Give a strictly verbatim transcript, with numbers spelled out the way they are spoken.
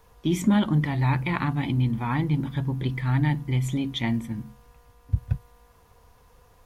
Diesmal unterlag er aber in den Wahlen dem Republikaner Leslie Jansen.